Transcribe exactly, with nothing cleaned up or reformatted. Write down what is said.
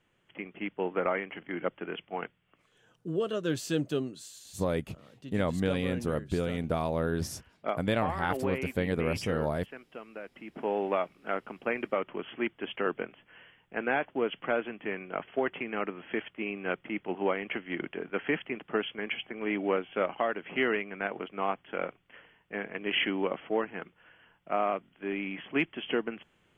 people that I interviewed up to this point. What other symptoms? Like, uh, you know, millions or a billion study? dollars, uh, and they don't have to lift a finger the rest of their life. Symptom that people uh, uh, complained about was sleep disturbance, and that was present in uh, fourteen out of the fifteen uh, people who I interviewed. The fifteenth person, interestingly, was uh, hard of hearing, and that was not uh, an issue uh, for him. Uh, the sleep disturbance